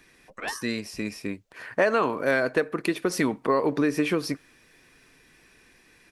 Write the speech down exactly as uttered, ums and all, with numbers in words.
Sim, sim, sim. É, não, é, até porque, tipo assim, o, Pro- o PlayStation cinco